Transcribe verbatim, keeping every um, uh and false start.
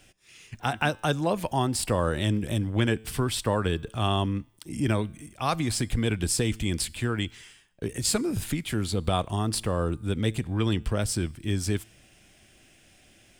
I, I love OnStar, and, and when it first started, um, you know, obviously committed to safety and security. Some of the features about OnStar that make it really impressive is if